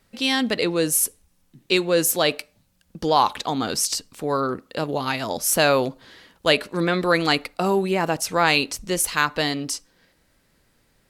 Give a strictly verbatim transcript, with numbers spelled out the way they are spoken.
again, but it was it was like blocked almost for a while. So like remembering like, oh yeah, that's right, this happened.